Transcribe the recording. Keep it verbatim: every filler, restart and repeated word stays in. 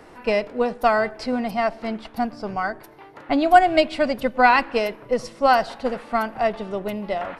with our two and a half inch pencil mark, and you want to make sure that your bracket is flush to the front edge of the window.